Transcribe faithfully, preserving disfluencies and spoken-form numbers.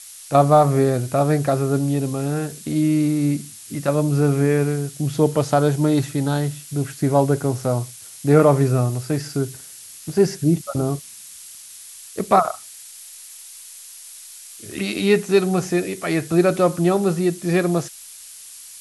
Estava a ver, estava em casa da minha irmã e, e estávamos a ver, começou a passar as meias finais do Festival da Canção, da Eurovisão. Não sei se, não sei se viste ou não. Epá, i- ia dizer uma cena, epá, ia pedir a tua opinião, mas ia dizer uma cena.